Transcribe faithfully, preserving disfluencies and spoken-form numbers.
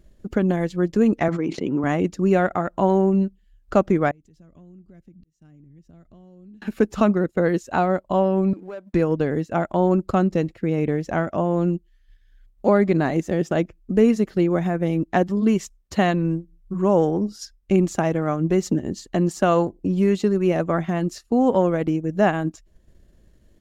entrepreneurs, we're doing everything, right? We are our own copywriters, our own graphic designers, our own photographers, our own web builders, our own content creators, our own organizers. Like basically we're having at least ten roles inside our own business. And so usually we have our hands full already with that.